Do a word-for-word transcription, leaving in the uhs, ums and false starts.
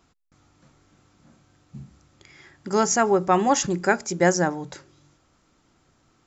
голосовой помощник как тебя зовут